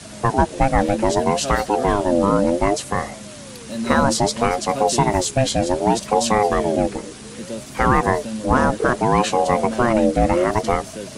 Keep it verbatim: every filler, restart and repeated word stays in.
It looked bigger because of their stocky build and long, and that's fine. Harris's cats are considered a species of least concern by the lupin. However, wild populations are declining due to habitat.